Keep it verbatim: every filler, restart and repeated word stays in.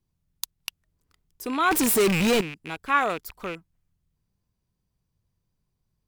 Tomatoes abien na carrot kor.